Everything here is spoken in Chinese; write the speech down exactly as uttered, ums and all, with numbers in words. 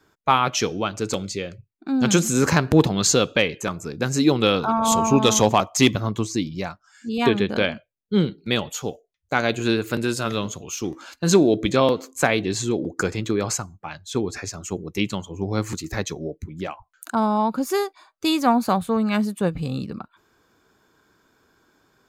八九万这中间，嗯，那就只是看不同的设备这样子，但是用的手术的手法基本上都是一样，一样的，对对对，嗯，没有错，大概就是分这三种手术。但是我比较在意的是说，我隔天就要上班，所以我才想说，我第一种手术恢复期太久，我不要。哦，可是第一种手术应该是最便宜的嘛？